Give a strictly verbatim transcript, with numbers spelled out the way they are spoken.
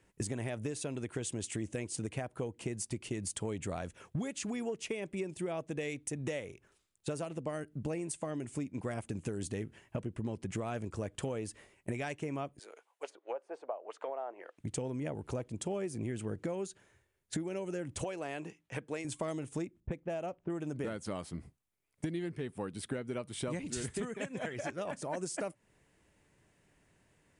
is going to have this under the Christmas tree thanks to the Capco Kids to Kids toy drive, which we will champion throughout the day today. So I was out at the bar, Blaine's Farm in Fleet and Grafton Thursday, helping promote the drive and collect toys. And a guy came up. He said, what's, what's this about? What's going on here? We told him, yeah, we're collecting toys, and here's where it goes. So we went over there to Toyland at Blaine's Farm and Fleet, picked that up, threw it in the bin. That's awesome. Didn't even pay for it. Just grabbed it off the shelf. Yeah, he just threw it in there. He said, oh, so all this stuff.